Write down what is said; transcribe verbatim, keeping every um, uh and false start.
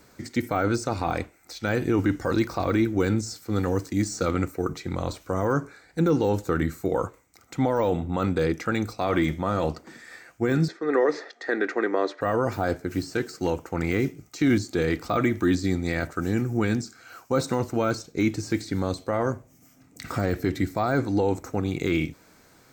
sixty-five is the high. Tonight it will be partly cloudy, winds from the northeast seven to fourteen miles per hour, and a low of thirty-four. Tomorrow, Monday, turning cloudy, mild. Winds from the north ten to twenty miles per hour, high of fifty-six, low of twenty-eight. Tuesday, cloudy, breezy in the afternoon, winds west-northwest eight to sixty miles per hour, high of fifty-five, low of twenty-eight.